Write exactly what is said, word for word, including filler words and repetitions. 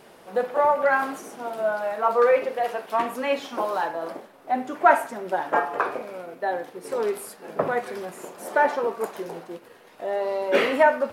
the programs uh, elaborated at a transnational level and to question them uh, directly. So it's quite a special opportunity. Uh, we have the